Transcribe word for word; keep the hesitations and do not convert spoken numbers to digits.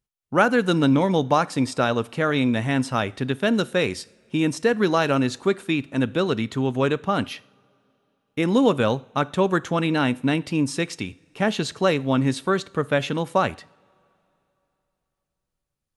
Rather than the normal boxing style of carrying the hands high to defend the face, he instead relied on his quick feet and ability to avoid a punch. In Louisville, October twenty-ninth, nineteen sixty, Cassius Clay won his first professional fight.